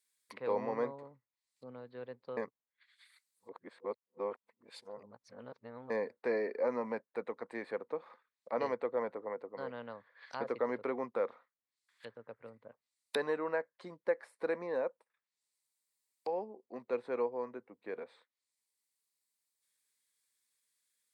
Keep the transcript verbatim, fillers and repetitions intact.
en Que todo momento. uno uno llore todo. Em, porque es God Dog, es, ah, Amazonas, no. eh, te, ah, no, me, te toca a ti, ¿cierto? Ah, no, Sí. me toca, me toca, me toca a No, mí. no, no. Me Ah, sí, toca a te mí toca, preguntar. te toca preguntar. ¿Tener una quinta extremidad o un tercer ojo donde tú quieras?